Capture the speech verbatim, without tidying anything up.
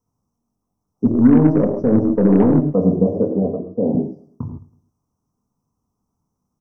The rules are changed for the wind, but it doesn't never change.